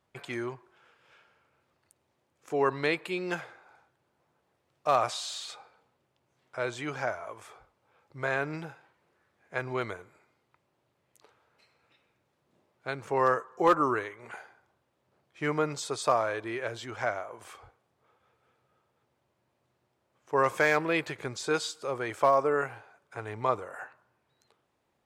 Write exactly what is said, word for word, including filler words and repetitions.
Thank you for making us, as you have, men and women, and for ordering human society as you have, for a family to consist of a father and a mother,